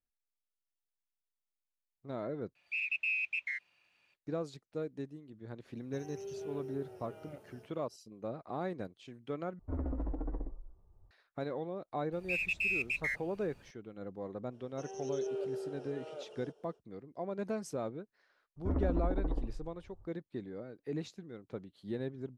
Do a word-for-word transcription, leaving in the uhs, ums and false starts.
Ha, evet. Birazcık da dediğin gibi hani filmlerin etkisi olabilir. Farklı bir kültür aslında. Aynen. Şimdi döner hani ona ayranı yakıştırıyoruz. Ha, kola da yakışıyor dönere bu arada. Ben döner kola ikilisine de hiç garip bakmıyorum. Ama nedense abi burgerle ayran ikilisi bana çok garip geliyor. Yani eleştirmiyorum tabii ki. Yenebilir.